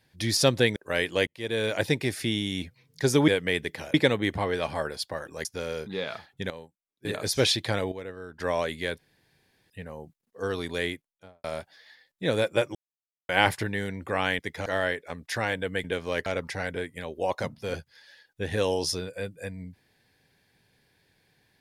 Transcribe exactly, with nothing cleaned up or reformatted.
do something right. Like get a. I think if he because the weekend that made the cut, weekend will be probably the hardest part. Like the yeah, you know, yes. especially kind of whatever draw you get, you know, early late. Uh, you know that that. afternoon grind to cut. All right, I'm trying to make of like I'm trying to you know walk up the the hills and and, and